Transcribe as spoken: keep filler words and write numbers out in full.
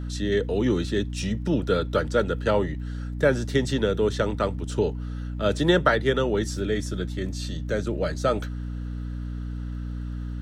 些偶有一些局部的短暂的飘雨，但是天气呢都相当不错。呃，今天白天呢维持类似的天气，但是晚上